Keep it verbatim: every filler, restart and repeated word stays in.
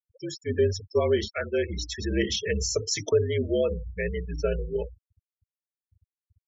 Two students flourished under his tutelage and subsequently won many design awards.